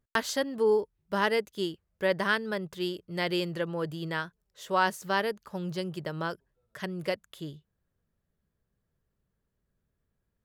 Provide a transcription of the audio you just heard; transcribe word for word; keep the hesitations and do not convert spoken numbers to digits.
ꯁꯟꯕꯨ ꯚꯥꯔꯠꯀꯤ ꯄ꯭ꯔꯙꯥꯟ ꯃꯟꯇ꯭ꯔꯤ ꯅꯔꯦꯟꯗ꯭ꯔ ꯃꯣꯗꯤꯅ ꯁ꯭ꯋꯥꯁ ꯚꯥꯔꯠ ꯈꯣꯡꯖꯪꯒꯤꯗꯃꯛ ꯈꯟꯒꯠꯈꯤ꯫